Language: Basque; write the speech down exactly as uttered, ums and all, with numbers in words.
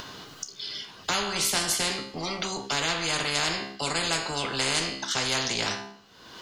Hau izan zen mundu arabiarrean horrelako lehen jaialdia.